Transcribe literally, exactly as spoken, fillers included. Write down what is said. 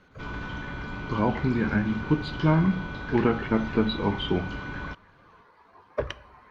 Brauchen wir einen Putzplan oder klappt das auch so?